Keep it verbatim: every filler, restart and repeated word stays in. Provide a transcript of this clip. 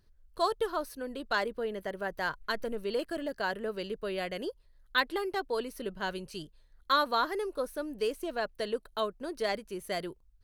కోర్టుహౌస్ నుండి పారిపోయిన తర్వాత అతను విలేఖరుల కారులో వెళ్లిపోయాడని అట్లాంటా పోలీసులు భావించి, ఆ వాహనం కోసం దేశవ్యాప్త లుక్ అవుట్ను జారీ చేశారు.